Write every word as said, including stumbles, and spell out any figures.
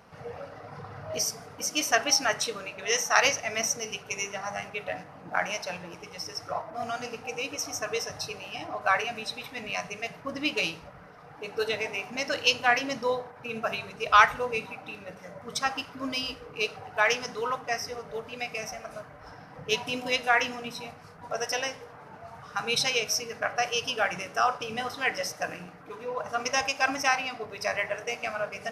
इस इसकी सर्विस ना अच्छी होने की वजह से सारे एमएस ने लिख के दिए, जहाँ जहाँ इनकी गाड़ियाँ चल रही थी जिस जिस ब्लॉक में, उन्होंने लिख के दी कि इसकी सर्विस अच्छी नहीं है और गाड़ियाँ बीच बीच में नहीं आती। मैं खुद भी गई एक दो जगह देखने, तो एक गाड़ी में दो टीम भरी हुई थी, आठ लोग एक ही टीम में थे। पूछा कि क्यों नहीं, एक गाड़ी में दो लोग कैसे हो, दो टीमें कैसे, मतलब एक टीम को एक गाड़ी होनी चाहिए। पता चला हमेशा ये एक्सी करता है, एक ही गाड़ी देता है और टीमें उसमें एडजस्ट कर रही हैं, क्योंकि वो संविदा के कर्मचारी हैं, वो बेचारे डरते हैं कि हमारा वेतन